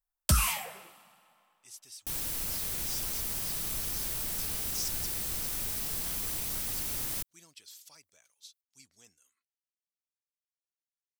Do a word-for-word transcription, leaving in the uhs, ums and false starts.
It's this way. We don't just fight battles, we win them.